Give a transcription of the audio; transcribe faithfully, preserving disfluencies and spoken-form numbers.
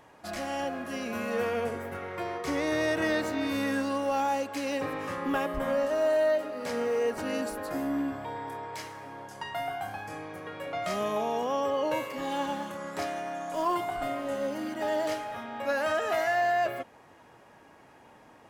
And the earth, it is you I give my praises to. Oh God, oh created the heaven.